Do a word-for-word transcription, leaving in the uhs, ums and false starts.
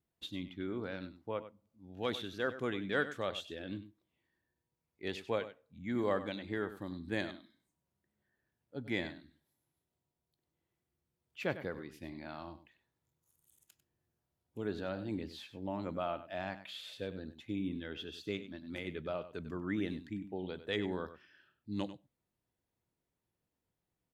listening to and what voices they're putting their trust in is what you are going to hear from them. Again, check everything out. What is that? I think it's along about Acts seventeen. There's a statement made about the Berean people that they were no